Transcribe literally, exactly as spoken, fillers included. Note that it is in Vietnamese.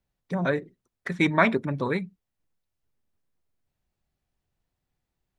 Trời ơi, cái phim mấy chục năm tuổi.